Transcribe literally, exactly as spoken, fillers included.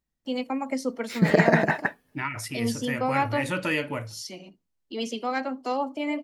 tiene como que su personalidad única. No, sí, En eso estoy de cinco acuerdo. gatos, Eso estoy de acuerdo. sí. Y mis cinco gatos todos tienen